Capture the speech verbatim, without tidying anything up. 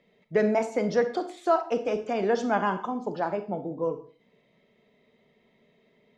de Messenger, tout ça est éteint. Là, je me rends compte, il faut que j'arrête mon Google.